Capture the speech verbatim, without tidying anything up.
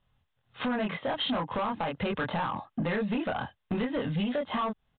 For an exceptional cloth-like paper towel, there's Viva. Visit Viva Towel.